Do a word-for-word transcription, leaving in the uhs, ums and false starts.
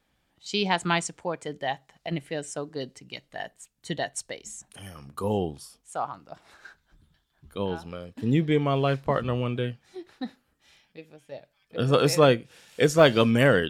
she has my support till death, and it feels so good to get that to that space. Damn, goals. Sa han då. Goals, ja. Man. Can you be my life partner one day? Vi får se. Vi får it's, it's like it's like a marriage.